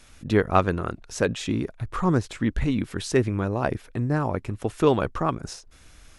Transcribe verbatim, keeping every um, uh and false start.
"Dear Avenant," said she, "I promised to repay you for saving my life, and now I can fulfill my promise."